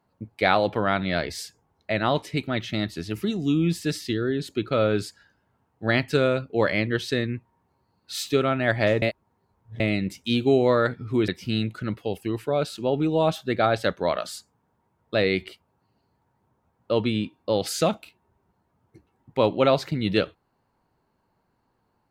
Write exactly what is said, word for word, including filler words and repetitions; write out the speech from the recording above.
gallop around the ice. And I'll take my chances. If we lose this series because Raanta or Anderson stood on their head and Igor, who is a team, couldn't pull through for us, well, we lost with the guys that brought us. Like, it'll be, it'll suck, but what else can you do?